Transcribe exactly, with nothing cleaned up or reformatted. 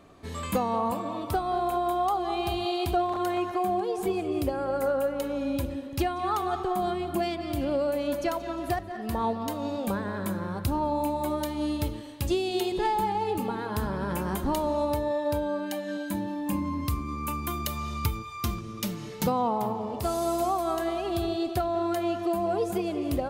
Còn tôi, tôi cúi xin đời, cho tôi quên người trong giấc mộng mà thôi, chỉ thế mà thôi. Còn tôi, tôi cúi xin đời,